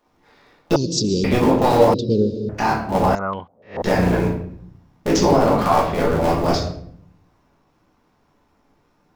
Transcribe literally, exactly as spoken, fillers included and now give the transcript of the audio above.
Let's see. Give them a follow on Twitter at Milano Denman. It's Milano Coffee, everyone. West.